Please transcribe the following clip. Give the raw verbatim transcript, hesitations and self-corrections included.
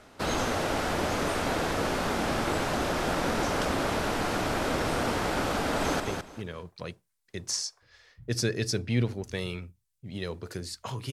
You know, like it's it's a it's a beautiful thing, you know, because oh